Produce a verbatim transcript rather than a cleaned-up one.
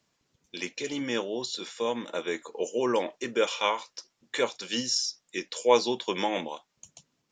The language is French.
Les Calimeros se forment avec Roland Eberhardt, Kurt Wyss et trois autres membres.